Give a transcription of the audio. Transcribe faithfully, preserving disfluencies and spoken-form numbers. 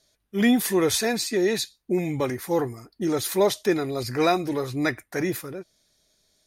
La inflorescència és umbel·liforme i les flors tenen les glàndules nectaríferes.